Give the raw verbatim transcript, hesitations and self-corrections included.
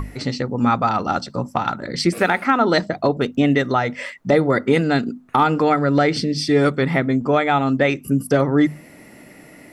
relationship with my biological father. She said I kind of left it open-ended, like they were in an ongoing relationship and had been going out on dates and stuff recently.